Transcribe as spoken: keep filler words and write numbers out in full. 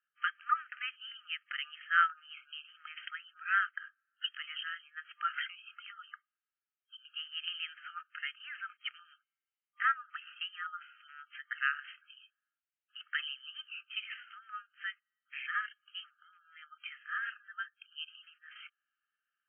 Потом богиня пронесла в неизмеримые слои мрака, что лежали над спавшей землею, и где Ерилин взор прорезал тьму, там воссияло солнце красное, и полились через солнце жаркие волны лучезарного Ерилина.